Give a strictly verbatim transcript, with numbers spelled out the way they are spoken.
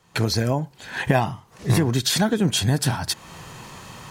여보세요? 야, 이제 응. 우리 친하게 좀 지내자.